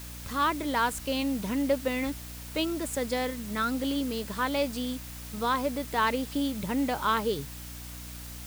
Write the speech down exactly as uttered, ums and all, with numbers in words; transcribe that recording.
थाडलास्केन ढंढ पिणु पिंग सजर नांगली मेघालय जी वाहिदु तारीख़ी ढंढ आहे।